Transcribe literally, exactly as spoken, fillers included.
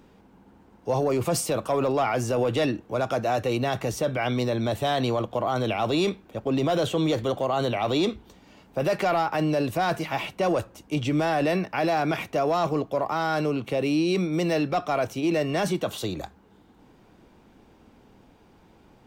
وهو يفسر قول الله عز وجل: ولقد آتيناك سبعا من المثاني والقرآن العظيم. يقول: لماذا سميت بالقرآن العظيم؟ فذكر أن الفاتحة احتوت إجمالا على ما احتواه القرآن الكريم من البقرة إلى الناس تفصيلا.